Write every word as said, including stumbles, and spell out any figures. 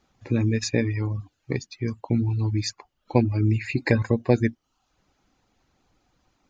resplandece de oro, vestido como un obispo, con magníficas ropas de